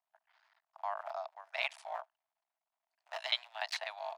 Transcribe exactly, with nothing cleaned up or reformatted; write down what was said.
are uh, were made for. But then you might say, well,